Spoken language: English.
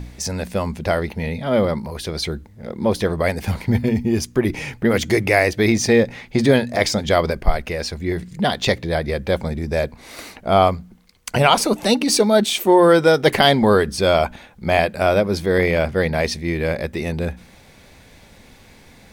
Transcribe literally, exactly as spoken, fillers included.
in the film photography community. I mean, most of us are, most everybody in the film community is pretty pretty much good guys, but he's uh, he's doing an excellent job with that podcast. So if you've not checked it out yet, definitely do that. Um, and also, thank you so much for the the kind words, uh, Matt. Uh, that was very uh, very nice of you to, at the end of